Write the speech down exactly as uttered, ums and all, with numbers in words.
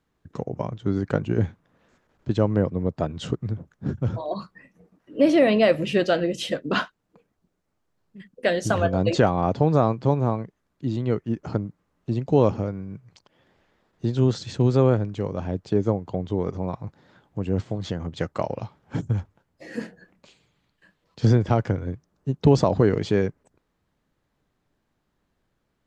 狗吧，就是感觉比较没有那么单纯的。哦，那些人应该也不屑赚这个钱吧？感觉上班也很难讲啊。通常通常已经有一很已经过了很已经出出社会很久的，还接这种工作的，通常我觉得风险会比较高啦。就是他可能多少会有一些